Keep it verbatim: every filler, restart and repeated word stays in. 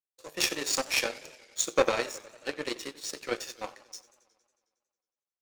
officially sanctioned, supervised, and regulated securities markets.